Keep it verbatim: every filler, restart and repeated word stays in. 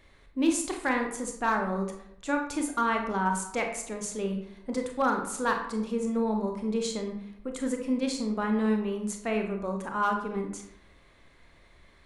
Mister Francis Barold dropped his eyeglass dexterously and at once slapped into his normal condition, which was a condition by no means favourable to argument.